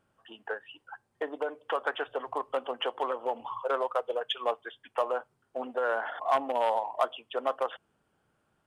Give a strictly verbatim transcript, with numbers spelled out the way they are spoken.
intensive. Evident, toate aceste lucruri pentru început le vom reloca de la celelalte spitale unde am uh, achiziționat